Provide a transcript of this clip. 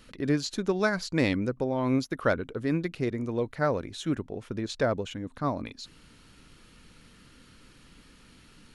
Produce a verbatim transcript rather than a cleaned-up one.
It is to the last name that belongs the credit of indicating the locality suitable for the establishing of colonies.